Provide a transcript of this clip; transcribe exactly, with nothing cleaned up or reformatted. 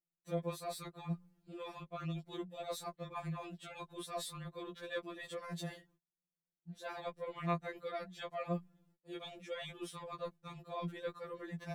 ପ୍ରଶାସକ ଲୋହପାନ ପୂର୍ବର ସାତବାହନ ଅଞ୍ଚଳକୁ ଶାସନ କରୁଥିଲେ ବୋଲି ଜଣାଯାଏ, ଯାହାର ପ୍ରମାଣ ତାଙ୍କ ରାଜ୍ୟପାଳ ଏବଂ ଜ୍ୱାଇଁ ଋଷଭଦତ୍ତଙ୍କ ଅଭିଲେଖରୁ ମିଳିଥାଏ।